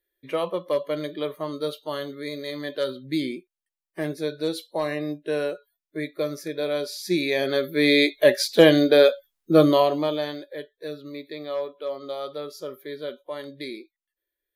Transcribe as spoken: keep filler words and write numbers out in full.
Drop a perpendicular from this point, we name it as B, and so this point uh, we consider as C, and if we extend uh, the normal and it is meeting out on the other surface at point D,